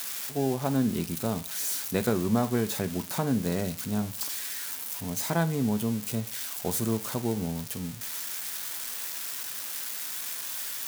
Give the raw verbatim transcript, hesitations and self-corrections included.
하고 하는 얘기가 내가 음악을 잘 못하는데 그냥 어, 사람이 뭐 좀 이렇게 어수룩하고 뭐 좀